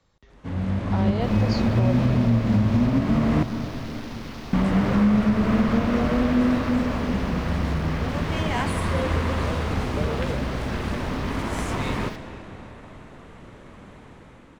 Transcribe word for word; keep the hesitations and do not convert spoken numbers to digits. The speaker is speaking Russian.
А это сколько?